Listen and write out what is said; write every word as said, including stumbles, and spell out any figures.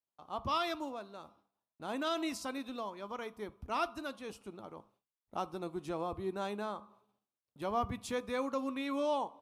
అపాయము వల్ల నాయనా నీ సన్నిధిలో ఎవరైతే ప్రార్థన చేస్తున్నారో ప్రార్థనకు జవాబు నాయనా, జవాబిచ్చే దేవుడవు నీవు.